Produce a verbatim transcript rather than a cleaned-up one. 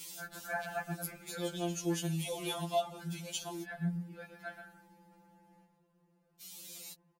这段出身有两万稳定的成员。